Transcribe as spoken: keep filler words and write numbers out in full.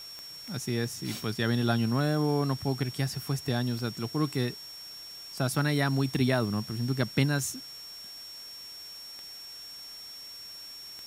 Así es, y pues ya viene el año nuevo, no puedo creer que ya se fue este año, o sea, te lo juro que, o sea, suena ya muy trillado, ¿no? Pero siento que apenas